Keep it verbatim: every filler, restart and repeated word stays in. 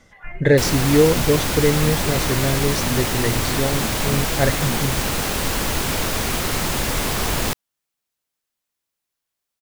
Recibió dos premios nacionales de televisión en Argentina.